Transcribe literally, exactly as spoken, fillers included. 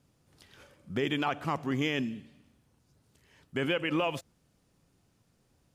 They did not comprehend that every love